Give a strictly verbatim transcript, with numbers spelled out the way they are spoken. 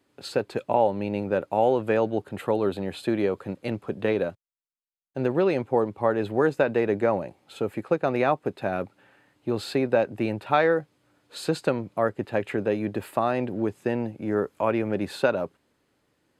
set to all, meaning that all available controllers in your studio can input data. And the really important part is, where's that data going? So if you click on the Output tab, you'll see that the entire system architecture that you defined within your Audio MIDI setup